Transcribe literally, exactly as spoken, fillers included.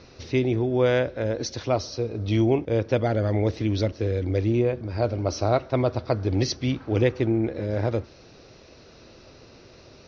الثاني هو استخلاص الديون تابعنا مع ممثلي وزارة المالية هذا المسار، تم تقدم نسبي ولكن هذا